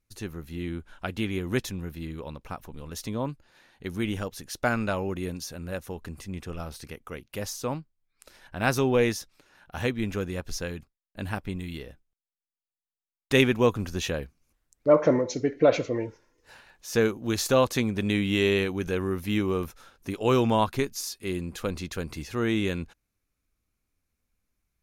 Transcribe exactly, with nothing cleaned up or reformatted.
positive review, ideally a written review on the platform you're listening on. It really helps expand our audience and therefore continue to allow us to get great guests on. And as always, I hope you enjoyed the episode and Happy New Year. David, welcome to the show. Welcome. It's a big pleasure for me. So we're starting the new year with a review of the oil markets in twenty twenty-three, and